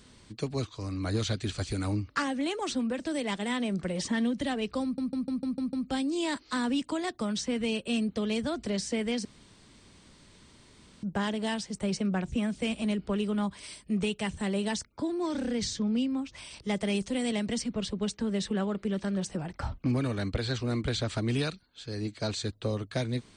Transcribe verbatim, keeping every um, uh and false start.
Pues con mayor satisfacción aún. Hablemos, Humberto, de la gran empresa Nutrave, compañía avícola con sede en Toledo, tres sedes. Vargas, estáis en Barcience, en el polígono de Cazalegas. ¿Cómo resumimos la trayectoria de la empresa y, por supuesto, de su labor pilotando este barco? Bueno, la empresa es una empresa familiar, se dedica al sector cárnico.